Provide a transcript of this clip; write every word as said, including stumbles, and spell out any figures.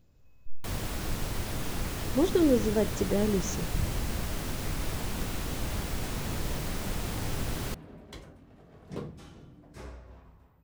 Можно называть тебя Алисой?